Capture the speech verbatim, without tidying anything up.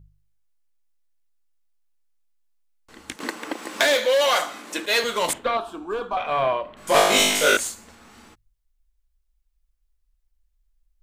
Hey boy, today we're gonna start some ribeye uh fajitas.